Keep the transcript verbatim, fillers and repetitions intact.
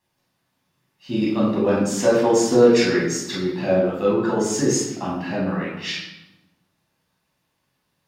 He underwent several surgeries to repair a vocal cyst and hemorrhage.